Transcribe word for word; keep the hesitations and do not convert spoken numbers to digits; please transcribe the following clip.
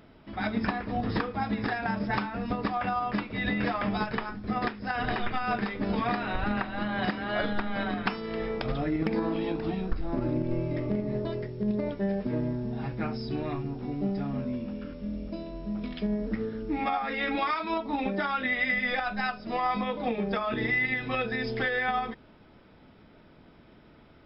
Pas besoin de course, pas besoin de la salle, mon collant, qu'il y a pas de ensemble avec moi. Oh, you want me, you Attache-moi, mon content lit. Mariez-moi, mon content lit. Attache-moi, mon content lit. Mon espérance.